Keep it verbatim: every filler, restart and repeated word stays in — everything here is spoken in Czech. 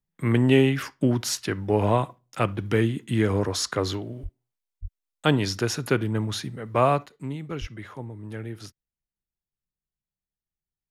Měj v úctě Boha a dbej jeho rozkazů. Ani zde se tedy nemusíme bát, nýbrž bychom měli vzdát